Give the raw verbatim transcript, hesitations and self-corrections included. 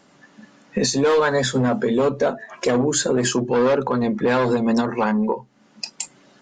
Slogan es una pelota que abusa de su poder con empleados de menor rango.